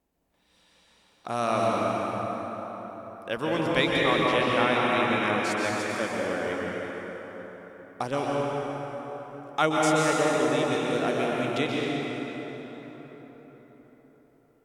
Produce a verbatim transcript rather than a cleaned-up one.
Um, everyone's banking on Gen nine being announced next February. I don't know. I would say I don't believe it, but I mean, we did